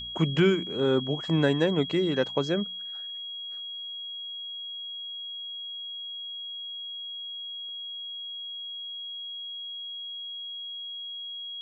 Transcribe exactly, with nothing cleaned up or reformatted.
Coup deux, euh, Brooklyn Nine-Nine, ok. Et la troisième?